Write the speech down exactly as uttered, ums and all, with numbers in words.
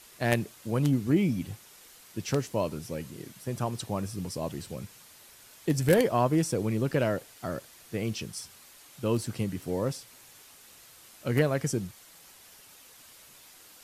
And when you read the church fathers, like Saint Thomas Aquinas is the most obvious one, it's very obvious that when you look at our, our the ancients, those who came before us, again, like I said,